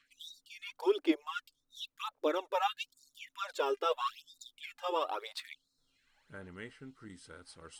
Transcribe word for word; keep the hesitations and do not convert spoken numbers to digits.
વ્હિસ્કીની કુલ કિંમત લગભગ પરંપરાગત પર ચાલતા વાહનો જેટલી થવા આવી છે. Animation presets are